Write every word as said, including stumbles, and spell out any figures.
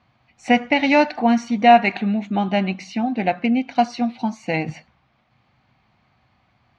Cette période coïncida avec le mouvement d'annexion de la pénétration française.